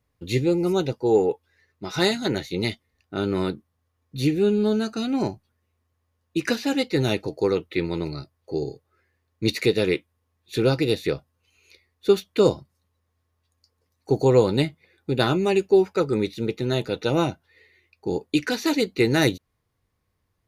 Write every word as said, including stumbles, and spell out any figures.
自分がまだこう、まあ、早い話ね、あの、自分の中の生かされてない心っていうものが、こう、見つけたりするわけですよ。そうすると、心をね、普段あんまりこう深く見つめてない方は、こう、生かされてない